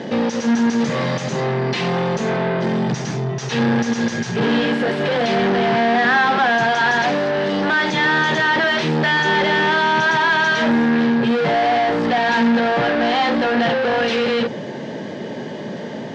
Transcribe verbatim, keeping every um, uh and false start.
Dices que me amas, mañana no estarás, y esta tormenta un arcoíris.